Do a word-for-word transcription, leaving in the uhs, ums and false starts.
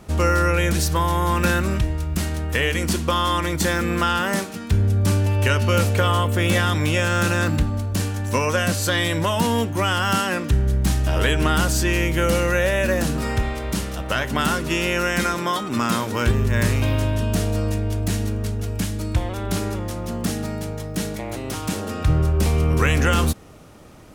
Early this morning, heading to Bonington mine. Cup of coffee, I'm yearning for that same old grind. I lit my cigarette and I pack my gear and I'm on my way. Raindrops